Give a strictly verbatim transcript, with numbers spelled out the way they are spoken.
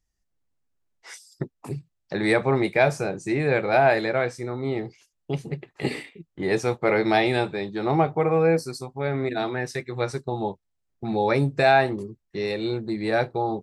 Él vivía por mi casa, sí, de verdad, él era vecino mío. Y eso, pero imagínate, yo no me acuerdo de eso, eso fue, mi mamá me decía que fue hace como, como veinte años, que él vivía con,